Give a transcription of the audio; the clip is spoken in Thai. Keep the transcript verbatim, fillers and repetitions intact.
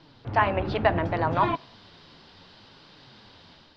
ใจมันคิดแบบนั้นไปแล้วเนาะ